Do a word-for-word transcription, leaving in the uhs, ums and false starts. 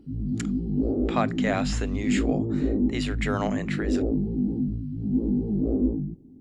podcasts than usual. These are journal entries.